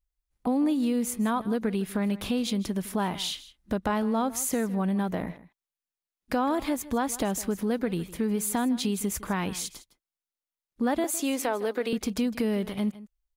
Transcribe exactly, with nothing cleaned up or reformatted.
Only use not liberty for an occasion to the flesh, but by love serve one another. God has blessed us with liberty through His Son Jesus Christ. Let us use our liberty to do good and